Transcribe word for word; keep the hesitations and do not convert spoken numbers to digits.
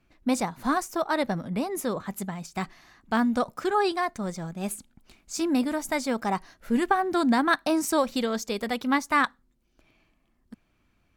メジャーファーストアルバムレンズを発売したバンドクロイが登場です。新目黒スタジオからフルバンド生演奏を披露していただきました。